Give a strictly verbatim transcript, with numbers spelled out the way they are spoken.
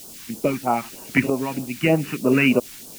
in both halves before Robins again took the lead.